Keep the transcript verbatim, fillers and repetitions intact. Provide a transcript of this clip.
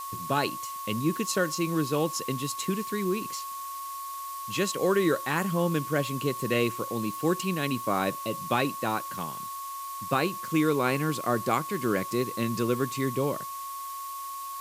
Bite, and you could start seeing results in just two to three weeks. Just order your at-home impression kit today for only fourteen ninety-five at Byte dot com. Byte clear liners are doctor-directed and delivered to your door.